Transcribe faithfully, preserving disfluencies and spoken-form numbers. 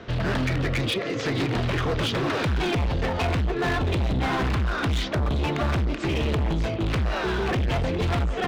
Когда кончается его приход, что это на время, что его потерять. Прыгать в него